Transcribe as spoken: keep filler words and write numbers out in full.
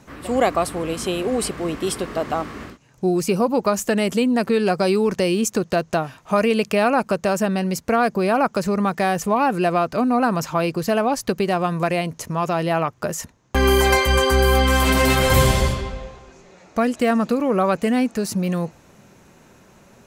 suurekasvulisi uusi puid istutada. Uusi hobukastaneid linna küll aga juurde ei istutata. Harilike jalakate asemel, mis praegu jalakasurma käes vaevlevad, on olemas haigusele vastupidavam variant, madaljalakas. Balti jaama turul avati näitus Minu